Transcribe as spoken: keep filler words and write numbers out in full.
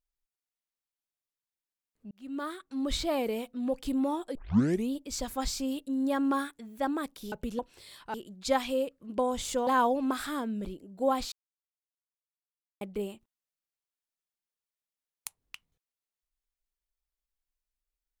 Ngima, mucere, mukimo, cabaci, nyama, thamaki, njahi, mboco, pilau, mahamri, ngwaci,